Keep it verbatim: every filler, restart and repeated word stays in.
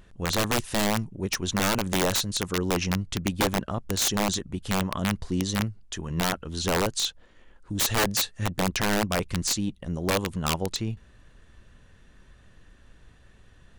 Was everything which was not of the essence of religion to be given up as soon as it became unpleasing to a knot of zealots, whose heads had been turned by conceit and the love of novelty?